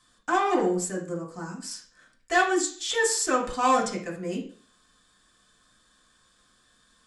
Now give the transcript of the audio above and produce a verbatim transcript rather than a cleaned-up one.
"Oh," said Little Claus, "that was just so politic of me."